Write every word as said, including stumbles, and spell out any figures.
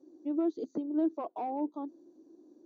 universe is similar for all continents.